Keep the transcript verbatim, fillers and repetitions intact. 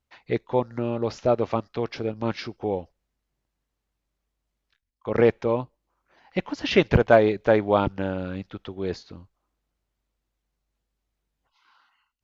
e con lo stato fantoccio del Manchukuo, corretto? E cosa c'entra Tai- Taiwan eh, in tutto questo?